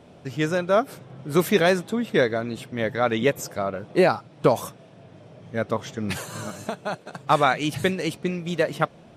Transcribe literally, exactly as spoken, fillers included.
dass ich hier sein darf. So viel Reise tue ich ja gar nicht mehr, gerade jetzt gerade. Ja, doch. Ja, doch, stimmt. Aber ich bin, ich bin wieder, ich habe